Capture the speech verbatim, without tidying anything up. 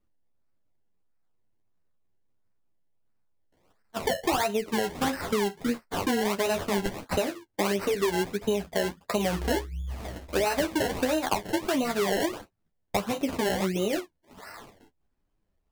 En fait, avec mon poids, c'est plus une relation de soutien. On essaie de le soutenir comme, comme on peut. Et avec mon frère, en fait, on arrive. En fait, il faut le relire.